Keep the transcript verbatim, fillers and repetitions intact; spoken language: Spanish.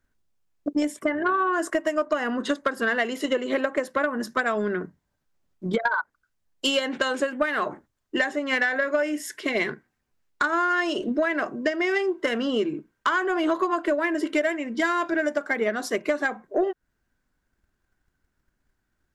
Y es que no, es que tengo todavía muchas personas en la lista. Yo le dije lo que es para uno es para uno. Ya. Y entonces, bueno, la señora luego dice que, ay, bueno, deme veinte mil. Ah, no, me dijo como que, bueno, si quieren ir ya, pero le tocaría no sé qué, o sea, un